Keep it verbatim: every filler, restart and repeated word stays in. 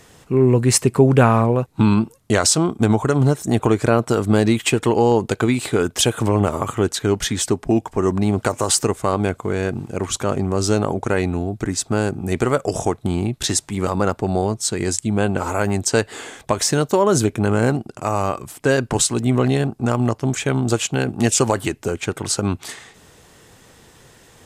logistikou dál. Hmm. Já jsem mimochodem hned několikrát v médiích četl o takových třech vlnách lidského přístupu k podobným katastrofám, jako je ruská invaze na Ukrajinu. Prý jsme nejprve ochotní, přispíváme na pomoc, jezdíme na hranice, pak si na to ale zvykneme a v té poslední vlně nám na tom všem začne něco vadit. Četl jsem